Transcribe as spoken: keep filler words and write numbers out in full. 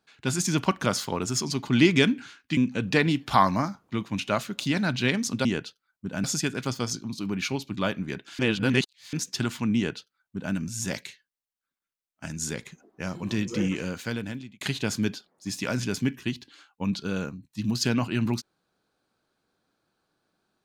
Das ist diese Podcast-Frau. Das ist unsere Kollegin, die äh, Danny Palmer. Glückwunsch dafür. Kiana James und dann mit einem. Das ist jetzt etwas, was uns über die Shows begleiten wird. James telefoniert mit einem Zack. Ein Zack. Ja, und die, die äh, Fallon Henley, die kriegt das mit. Sie ist die Einzige, die das mitkriegt. Und äh, die muss ja noch ihren Brooks